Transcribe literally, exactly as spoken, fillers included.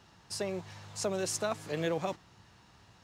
Seeing some of this stuff, and it'll help.